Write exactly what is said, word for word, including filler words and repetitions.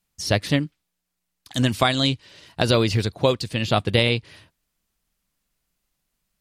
section. And then finally, as always, here's a quote to finish off the day.